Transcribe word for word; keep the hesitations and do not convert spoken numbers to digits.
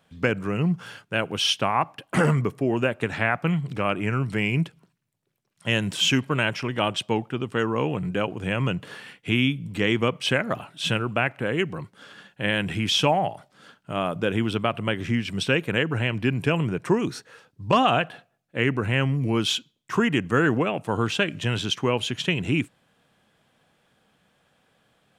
bedroom. That was stopped. Before that could happen, God intervened. And supernaturally, God spoke to the Pharaoh and dealt with him, and he gave up Sarah, sent her back to Abram. And he saw uh, that he was about to make a huge mistake, and Abraham didn't tell him the truth. But Abraham was treated very well for her sake. Genesis twelve sixteen. He